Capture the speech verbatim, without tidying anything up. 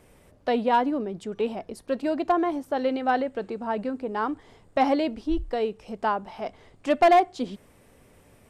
तैयारियों में जुटे हैं। इस प्रतियोगिता में हिस्सा लेने वाले प्रतिभागियों के नाम पहले भी कई खिताब है। Triple H